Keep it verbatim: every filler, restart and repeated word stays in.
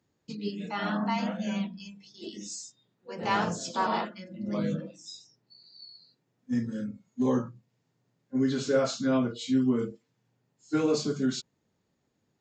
to be found by him in peace, without spot and blameless. Amen. Lord, and we just ask now that you would fill us with your